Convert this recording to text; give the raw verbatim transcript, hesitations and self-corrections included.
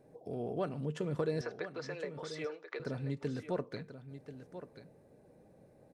o bueno, mucho mejor en ese aspecto es en la emoción que transmite el deporte.